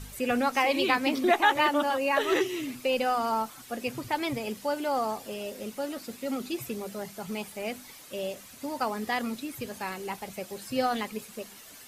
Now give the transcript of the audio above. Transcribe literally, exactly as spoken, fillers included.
decirlo no académicamente sí, claro. hablando, digamos, pero porque justamente el pueblo eh, el pueblo sufrió muchísimo todos estos meses, eh, tuvo que aguantar muchísimo, o sea, la persecución, la crisis